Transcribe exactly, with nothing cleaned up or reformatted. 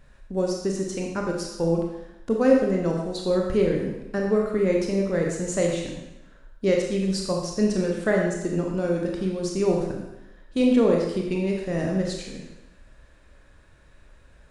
was visiting Abbotsford, the Waverley novels were appearing and were creating a great sensation. Yet even Scott's intimate friends did not know that he was the author. He enjoyed keeping the affair a mystery.